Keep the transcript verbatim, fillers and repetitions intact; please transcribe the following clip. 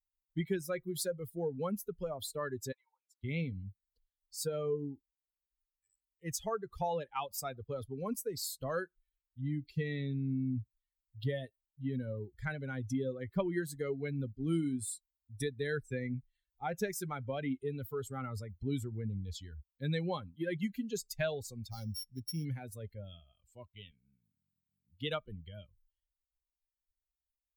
Because like we've said before, once the playoffs start, it's anyone's game. So it's hard to call it outside the playoffs. But once they start, you can get, you know, kind of an idea. Like a couple years ago when the Blues did their thing, I texted my buddy in the first round. I was like, Blues are winning this year. And they won. You, like, you can just tell sometimes the team has like a fucking get up and go.